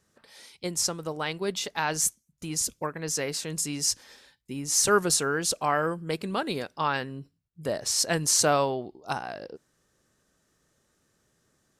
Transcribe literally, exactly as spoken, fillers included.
in some of the language as these organizations, these these servicers are making money on this. And so uh,